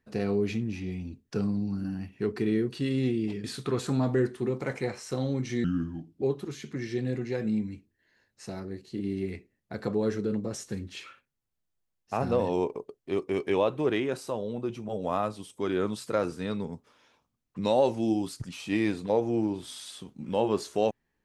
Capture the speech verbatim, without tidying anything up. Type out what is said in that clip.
até hoje em dia. Então, é, eu creio que isso trouxe uma abertura para a criação de outros tipos de gênero de anime, sabe? Que acabou ajudando bastante, Ah, sabe? não, eu, eu, eu adorei essa onda de manhwas, os coreanos trazendo novos clichês, novos, novas formas